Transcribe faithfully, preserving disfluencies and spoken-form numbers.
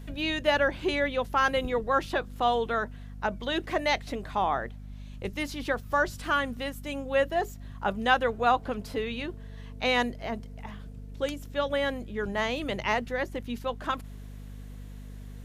of you that are here, you'll find in your worship folder a blue connection card. If this is your first time visiting with us, another welcome to you. And, and please fill in your name and address if you feel comfortable.